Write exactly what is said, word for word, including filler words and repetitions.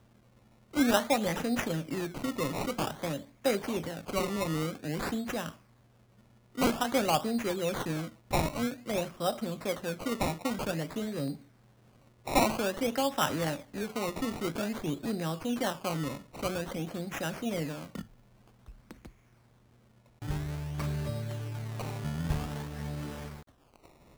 疫苗豁免申请与批准续保后，被拒的将面临无薪假。为他对老兵节游行感恩为和平做出巨大贡献的军人，上诉最高法院于后继续争取疫苗增价后面，我们澄清详细内容。